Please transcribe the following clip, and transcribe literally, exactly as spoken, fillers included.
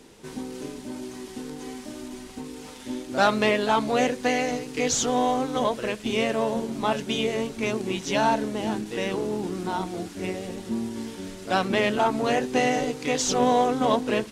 Dame la muerte, que solo prefiero, más bien que humillarme ante una mujer. Dame la muerte, que solo prefiero.